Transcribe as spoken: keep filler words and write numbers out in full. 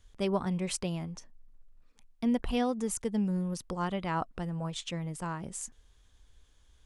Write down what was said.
they will understand. And the pale disk of the moon was blotted out by the moisture in his eyes.